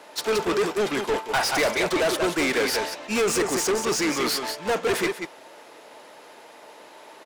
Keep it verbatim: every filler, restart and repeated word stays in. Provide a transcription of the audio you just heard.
pelo poder público, hasteamento das bandeiras e execução dos hinos na prefeitura.